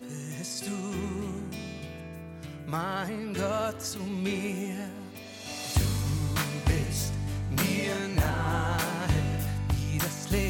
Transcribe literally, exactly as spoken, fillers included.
Bist du, mein Gott, zu mir? Du bist mir nahe.